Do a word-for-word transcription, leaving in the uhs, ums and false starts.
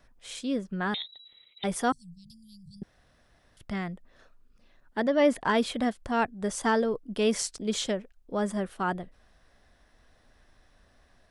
She is mad. I saw her stand. Otherwise, I should have thought the sallow Geistlicher was her father.